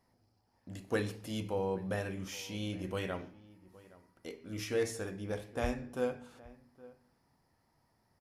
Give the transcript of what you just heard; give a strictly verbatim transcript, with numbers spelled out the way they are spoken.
di quel tipo ben riusciti, poi era, e riusciva a essere divertente